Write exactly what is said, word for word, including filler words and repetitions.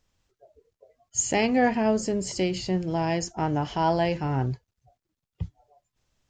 Sangerhausen station lies on the Halle-Hann.